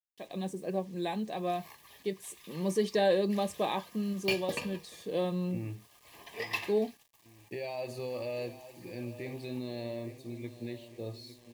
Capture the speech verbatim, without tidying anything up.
anders ist als auf dem Land, aber gibt's, muss ich da irgendwas beachten, sowas mit ähm, mhm. so? Ja, also äh, in dem Sinne zum Glück nicht, dass